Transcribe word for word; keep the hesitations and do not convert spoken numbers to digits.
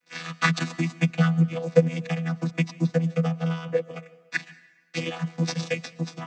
Acest vis pe clamul de o femeie care n-a fost expusă niciodată la adevăr. El a fost expus la